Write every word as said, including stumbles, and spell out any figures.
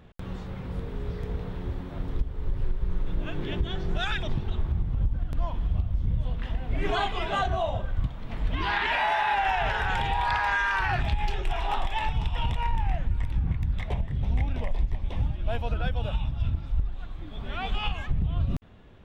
Daj wodę, daj wodę!